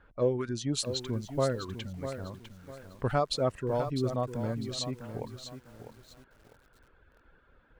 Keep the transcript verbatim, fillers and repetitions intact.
Oh, it is useless oh, to is inquire, useless returned to inquire, the Count. Perhaps, after Perhaps all, he was not the man you seek for.